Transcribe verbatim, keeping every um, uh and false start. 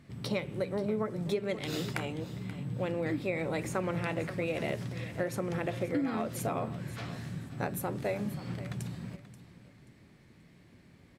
can't, like, we weren't given anything when we're here. Like, someone had to create it, or someone had to figure it out. So that's something.